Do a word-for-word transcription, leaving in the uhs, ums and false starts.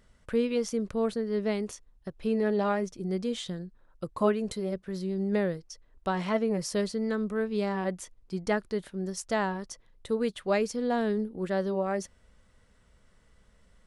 Previous important events are penalized in addition, according to their presumed merit, by having a certain number of yards deducted from the start, to which weight alone would otherwise